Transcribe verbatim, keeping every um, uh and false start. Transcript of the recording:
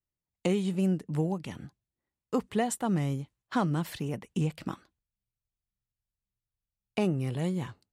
Öyvind Vågen. Uppläst av mig, Hanna Fred Ekman. Ängelöja.